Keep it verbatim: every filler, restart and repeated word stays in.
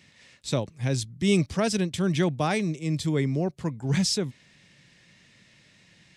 So, has being president turned Joe Biden into a more progressive